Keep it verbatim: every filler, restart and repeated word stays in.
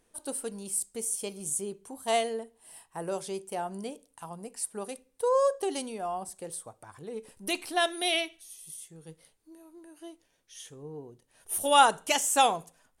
orthophonie spécialisée pour elle. Alors j'ai été amenée à en explorer toutes les nuances, qu'elles soient parlées, déclamées, susurrées, murmurées, chaudes, froides, cassantes,